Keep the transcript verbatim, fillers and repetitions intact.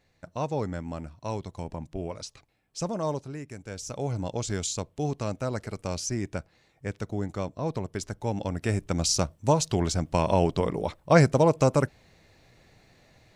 avoimemman autokaupan puolesta. Savon aallot liikenteessä -ohjelmaosiossa puhutaan tällä kertaa siitä, että kuinka autolla piste com on kehittämässä vastuullisempaa autoilua. Aihetta valottaa tar-